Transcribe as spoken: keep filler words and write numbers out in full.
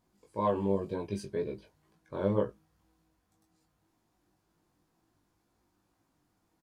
far more than anticipated. However,